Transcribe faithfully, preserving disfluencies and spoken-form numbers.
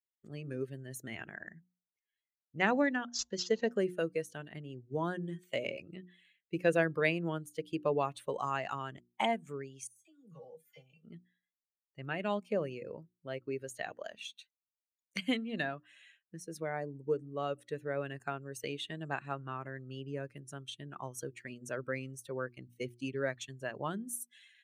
move in this manner. Now we're not specifically focused on any one thing because our brain wants to keep a watchful eye on every single thing. They might all kill you, like we've established. And, you know, this is where I would love to throw in a conversation about how modern media consumption also trains our brains to work in fifty directions at once.